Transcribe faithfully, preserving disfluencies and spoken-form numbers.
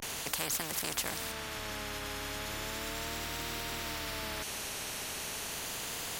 the case in the future.